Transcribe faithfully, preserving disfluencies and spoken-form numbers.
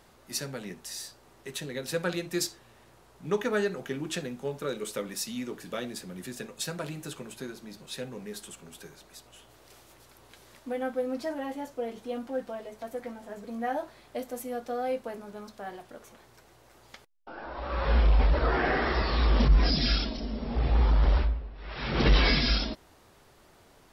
y sean valientes. Échenle ganas, sean valientes. No que vayan o que luchen en contra de lo establecido, que vayan y se manifiesten. No, sean valientes con ustedes mismos, sean honestos con ustedes mismos. Bueno, pues muchas gracias por el tiempo y por el espacio que nos has brindado. Esto ha sido todo y pues nos vemos para la próxima.